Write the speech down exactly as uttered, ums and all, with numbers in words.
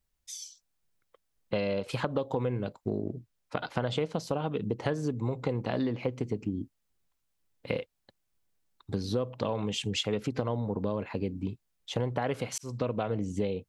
آه، في حد اقوى منك و... ف- فانا شايفها الصراحه ب- بتهذب، ممكن تقلل حته ال... آه، بالظبط. اه مش مش هيبقى في تنمر بقى والحاجات دي، عشان انت عارف احساس الضرب عامل ازاي.